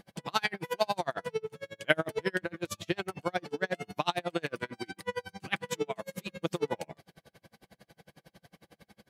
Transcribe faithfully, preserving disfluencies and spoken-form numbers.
pine floor. There appeared at his chin a bright red violin, and we leapt to our feet with a roar.